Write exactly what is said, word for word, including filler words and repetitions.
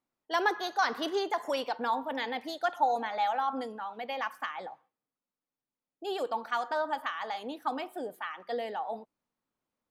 แล้วเมื่อกี้ก่อนที่พี่จะคุยกับน้องคนนั้นนะพี่ก็โทรมาแล้วรอบหนึ่งน้องไม่ได้รับสายหรอนี่อยู่ตรงเคาน์เตอร์ภาษาอะไรนี่เขาไม่สื่อสารกันเลยเหรอองค์